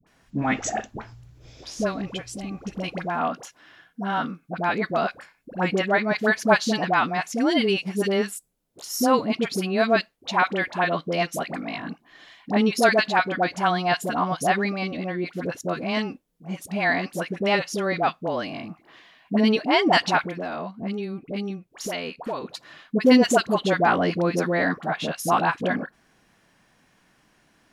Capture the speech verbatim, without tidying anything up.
mindset. So interesting to think about um, about your book. I did write my first question about masculinity because it is so interesting. You have a chapter titled Dance Like a Man. And you start that chapter by telling us that almost every man you interviewed for this book and his parents, like, they had a story about bullying. And then you end that chapter, though, and you and you say, quote, within the subculture of ballet, boys are rare and precious, sought after and